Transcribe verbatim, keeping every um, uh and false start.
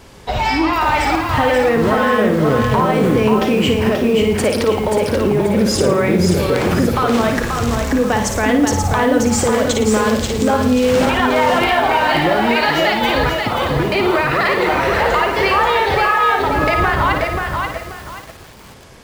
Hello everyone. I think you should put me in TikTok or put me on your stories. Because I'm like, I'm like your best friend. I love you so much, Imran. Love you. Imran.